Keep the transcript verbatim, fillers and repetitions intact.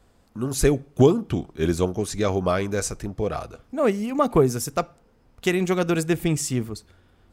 não sei o quanto eles vão conseguir arrumar ainda essa temporada. Não, e uma coisa, você tá querendo jogadores defensivos.